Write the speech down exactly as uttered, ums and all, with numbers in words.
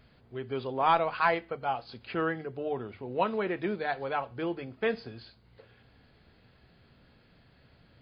We, there's a lot of hype about securing the borders. Well, one way to do that without building fences